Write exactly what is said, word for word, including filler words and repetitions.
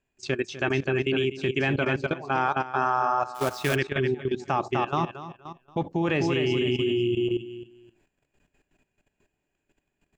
l'eccitamento dell'inizio e diventa una, una situazione più, più stabile, no? Oppure si